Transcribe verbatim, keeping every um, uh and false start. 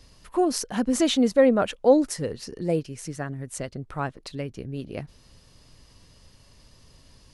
Of course, her position is very much altered, Lady Susanna had said in private to Lady Amelia.